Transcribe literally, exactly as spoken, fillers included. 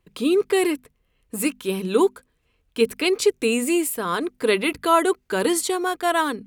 یقین کٔرتھ ز کٮ۪نٛہہ لوٗکھ کتھ کٔنۍ چھ تیزی سان کریڈٹ کارڈک قرض جمع کران۔